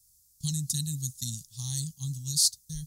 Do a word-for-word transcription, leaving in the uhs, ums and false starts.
pun intended with the high on the list there.